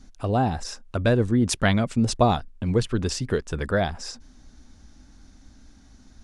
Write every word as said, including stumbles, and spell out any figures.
Alas, a bed of reeds sprang up from the spot and whispered the secret to the grass.